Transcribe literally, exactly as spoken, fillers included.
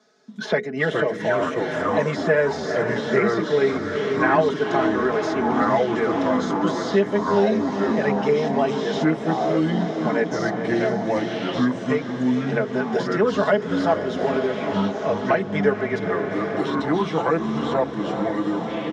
second year so far, and he says basically now is the time to really see what he's going to do. Specifically in a game like this, specifically when it's in a game like this, big, you know, the, the Steelers are hyping this up as one of their, uh, might be their biggest move. The Steelers are hyping this up as one of their